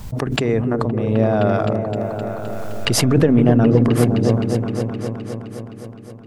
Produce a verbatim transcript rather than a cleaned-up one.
Porque es una comedia que siempre termina en algo profundo.